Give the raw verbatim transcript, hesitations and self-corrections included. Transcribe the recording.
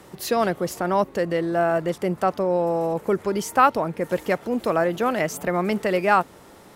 Questa notte del, del tentato colpo di Stato, anche perché appunto la regione è estremamente legata